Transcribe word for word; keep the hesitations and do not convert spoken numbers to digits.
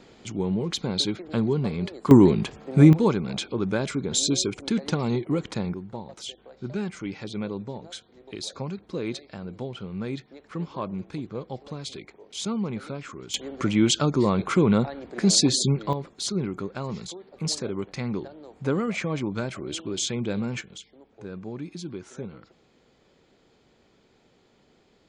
were more expensive and were named Courant. The embodiment of the battery consists of two tiny rectangle baths. The battery has a metal box, its contact plate and the bottom are made from hardened paper or plastic. Some manufacturers produce alkaline corona consisting of cylindrical elements instead of rectangle. There are rechargeable batteries with the same dimensions. Their body is a bit thinner.